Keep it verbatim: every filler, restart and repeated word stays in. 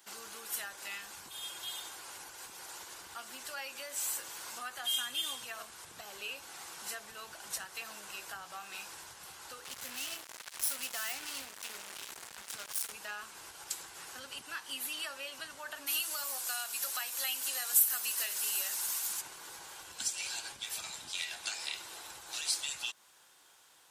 दूर दूर से आते हैं। अभी तो आई गेस बहुत आसानी हो गया, पहले जब लोग जाते होंगे काबा में तो इतनी सुविधाएं नहीं होती होंगी, मतलब सुविधा मतलब इतना इजी अवेलेबल वाटर नहीं हुआ होगा। अभी तो पाइपलाइन की व्यवस्था भी कर दी है।